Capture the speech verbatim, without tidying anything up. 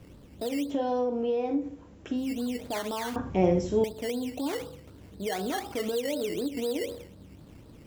Eng Mian, P V Sharma, and Su Peng Guan. You are not familiar with this name?